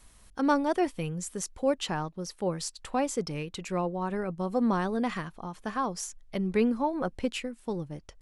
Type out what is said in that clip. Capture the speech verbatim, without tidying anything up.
Among other things, this poor child was forced twice a day to draw water above a mile and a half off the house and bring home a pitcher full of it.